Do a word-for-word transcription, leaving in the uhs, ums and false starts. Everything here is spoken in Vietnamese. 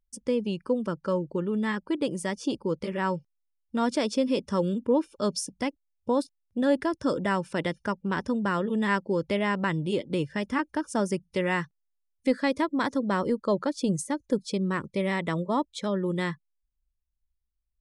T vì cung và cầu của Luna quyết định giá trị của Terra. Nó chạy trên hệ thống Proof of Stake Post, nơi các thợ đào phải đặt cọc mã thông báo Luna của Terra bản địa để khai thác các giao dịch Terra. Việc khai thác mã thông báo yêu cầu các trình xác thực trên mạng Terra đóng góp cho Luna.